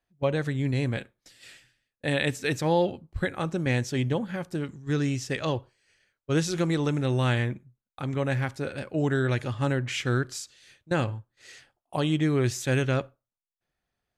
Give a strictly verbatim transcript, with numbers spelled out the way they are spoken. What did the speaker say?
whatever you name it. And it's it's all print on demand, so you don't have to really say, oh, well, this is going to be a limited line. I'm going to have to order like a hundred shirts. No, all you do is set it up,